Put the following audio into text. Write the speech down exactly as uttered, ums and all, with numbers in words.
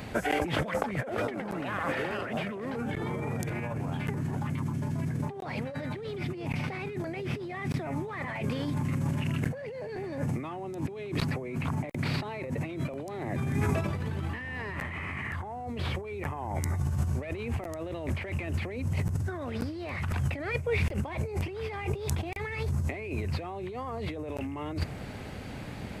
Is what we have to do. Boy, will the dweebs be excited when they see us or what, I D? No, when the dweebs tweak, excited ain't the word. Ah, home sweet home. Ready for a little trick or treat? Oh, yeah. Can I push the button, please, I D? Can I? Hey, it's all yours, you little monster.